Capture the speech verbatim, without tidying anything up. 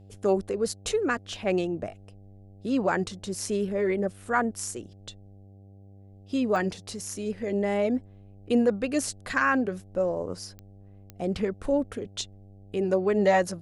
He thought there was too much hanging back. He wanted to see her in a front seat. He wanted to see her name in the biggest kind of bills, and her portrait in the windows of